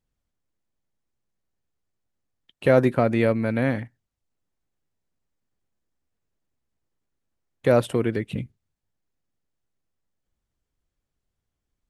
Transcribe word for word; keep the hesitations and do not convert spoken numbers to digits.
क्या दिखा दिया अब मैंने? क्या स्टोरी देखी?